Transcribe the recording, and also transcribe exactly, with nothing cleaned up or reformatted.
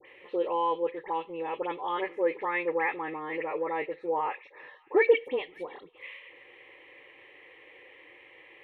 absolute awe of what you're talking about, but I'm honestly trying to wrap my mind about what I just watched. Crickets can't swim.